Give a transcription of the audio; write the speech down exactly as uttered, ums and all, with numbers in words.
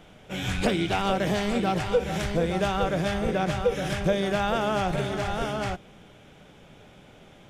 Haydar, Haydar, Haydar, Haydar, Haydar.